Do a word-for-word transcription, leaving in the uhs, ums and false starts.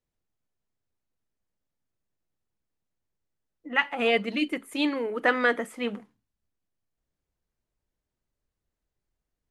لا، هي ديليتد سين وتم تسريبه.